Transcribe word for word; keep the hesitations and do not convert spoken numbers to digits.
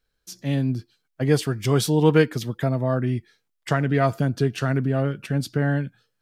and I guess rejoice a little bit because we're kind of already trying to be authentic, trying to be transparent.